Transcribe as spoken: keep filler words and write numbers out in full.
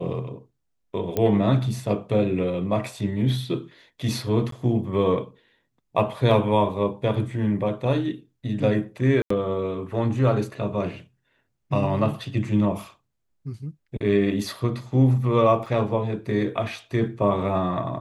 euh, romain qui s'appelle euh, Maximus, qui se retrouve, euh, après avoir perdu une bataille, il a été euh, vendu à l'esclavage en Mhm. Afrique du Nord. Mhm. Et il se retrouve, euh, après avoir été acheté par